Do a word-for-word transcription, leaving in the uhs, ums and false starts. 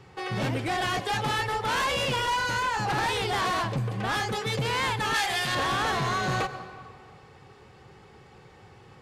धनगराच्या बानुबाईला बाईला नांद मी देणार.